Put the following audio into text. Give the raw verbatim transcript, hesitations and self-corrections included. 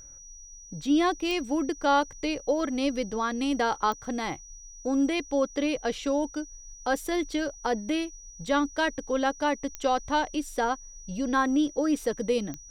जि'यां के वुडकाक ते होरनें विद्वानें दा आखना ऐ, उं'दे पोतरे अशोक, असल च अद्धे जां घट्ट कोला घट्ट चौथा हिस्सा यूनानी होई सकदे न।